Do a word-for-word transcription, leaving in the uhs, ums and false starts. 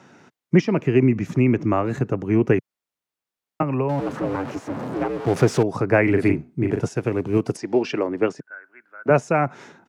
מי שמכירים מבפנים את מערכת הבריאות הישראלית, לא נפלו מהכיסא. פרופסור חגי לוין, מבית הספר לבריאות הציבור של האוניברסיטה העברית והדסה,